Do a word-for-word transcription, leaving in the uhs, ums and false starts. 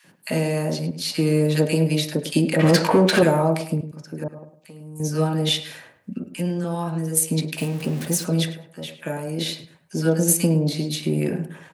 É, a gente já tem visto aqui, é muito cultural aqui em Portugal, tem zonas enormes, assim, de camping, principalmente perto das praias, zonas, assim, de de